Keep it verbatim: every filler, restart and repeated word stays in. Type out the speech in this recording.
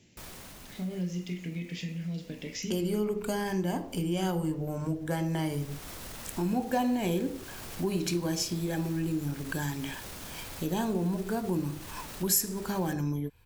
How long does it take to get to Shannon House by taxi? Eryoluganda eryaweebwa omugga Nile. Omugga Nile guyitibwa Kiyira mu lulimi Oluganda. Era ng'omugga guno gusibuka wano mu